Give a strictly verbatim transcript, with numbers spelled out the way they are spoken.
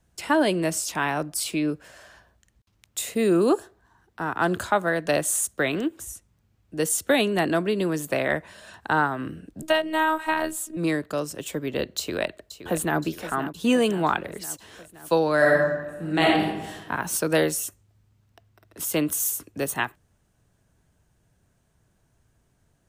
telling this child to, to uh, uncover this springs, this spring that nobody knew was there, um, that now has miracles attributed to it, to has it, now become now, healing now, waters now, for many. Uh, so there's, since this happened,